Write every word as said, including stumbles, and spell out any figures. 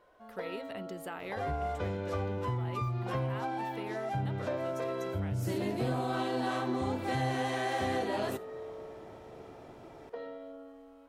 crave and desire and try to build in my life, and I have a fair number of those types of friends. Se le dio a la mujer.